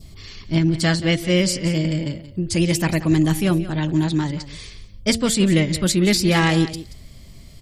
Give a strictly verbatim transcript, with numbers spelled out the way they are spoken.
eh, muchas veces eh, seguir esta recomendación para algunas madres. Es posible, es posible si hay